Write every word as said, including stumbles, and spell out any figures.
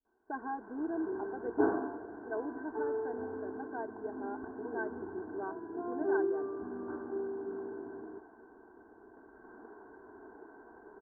सः दूरम् अपगच्छति। प्रौढः सन् सर्वकारीयः अधिकारी भूत्वा पुनरायाति।